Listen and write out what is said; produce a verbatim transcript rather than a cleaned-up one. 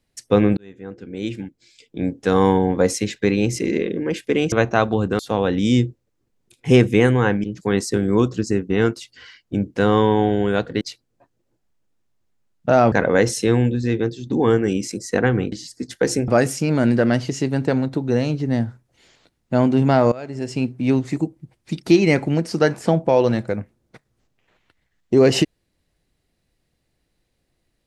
participando do evento mesmo. Então, vai ser experiência, uma experiência, vai estar abordando o pessoal ali, revendo a mim que a gente conheceu em outros eventos. Então, eu acredito, Ah, cara, vai ser um dos eventos do ano aí, sinceramente. Tipo assim, vai sim, mano. Ainda mais que esse evento é muito grande, né? É um dos maiores, assim. E eu fico, fiquei, né, com muita saudade de São Paulo, né, cara? Eu achei